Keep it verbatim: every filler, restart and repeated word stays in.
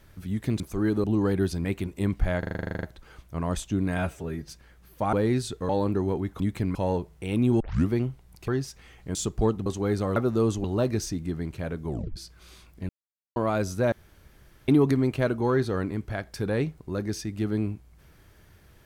If you can three of the Blue Raiders and make an impact on our student athletes, five ways are all under what we call, you can call annual giving categories, and support those ways are five of those legacy giving categories. And to summarize that, annual giving categories are an impact today, legacy giving